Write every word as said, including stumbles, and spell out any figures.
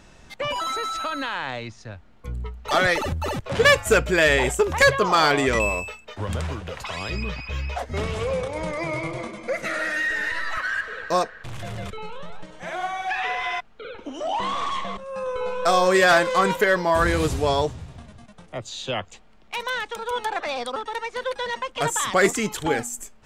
That's so nice. Alright, let's play some Cat Mario. Remember the time? Up. Oh yeah, an unfair Mario as well. That sucked. A spicy twist.